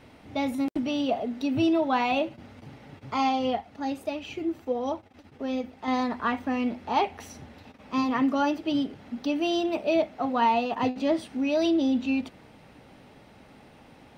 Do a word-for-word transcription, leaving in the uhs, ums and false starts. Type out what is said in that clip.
there's going to be giving away a PlayStation four with an iPhone X, and I'm going to be giving it away. I just really need you to